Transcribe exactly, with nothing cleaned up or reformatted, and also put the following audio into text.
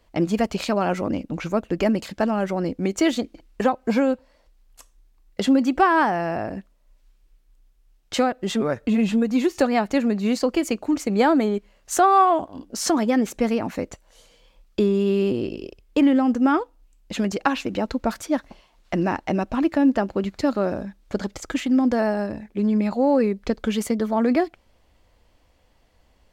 Elle me dit, va t'écrire dans la journée. Donc, je vois que le gars ne m'écrit pas dans la journée. Mais tu sais, genre, je je me dis pas... Euh... Tu vois, je, ouais. je, je me dis juste rien. Tu sais, je me dis juste, ok, c'est cool, c'est bien, mais sans, sans rien espérer, en fait. Et, et le lendemain, je me dis, ah, je vais bientôt partir. Elle m'a, elle m'a parlé quand même d'un producteur. Euh, faudrait peut-être que je lui demande euh, le numéro et peut-être que j'essaie de voir le gars.